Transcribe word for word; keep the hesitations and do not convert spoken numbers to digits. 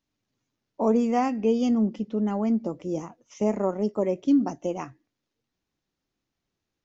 Hori da gehien hunkitu nauen tokia, Cerro Ricorekin batera.